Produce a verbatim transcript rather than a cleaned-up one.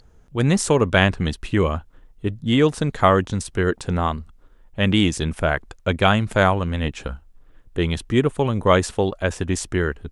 When this sort of bantam is pure, it yields in courage and spirit to none, and is, in fact, a game fowl in miniature, being as beautiful and graceful as it is spirited.